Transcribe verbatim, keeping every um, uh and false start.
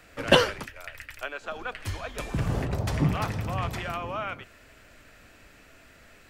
أنا سأنفذ أي أمر. لحظة بأوامر.